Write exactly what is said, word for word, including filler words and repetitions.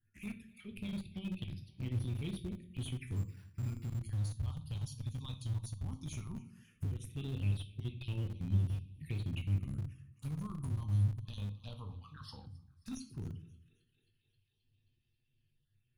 And Outcast Podcast. And if on Facebook, just search for Outcast Podcast. And if you'd like to help support the show, for as little as one dollar a month, you guys can join our ever-growing and ever-wonderful Discord.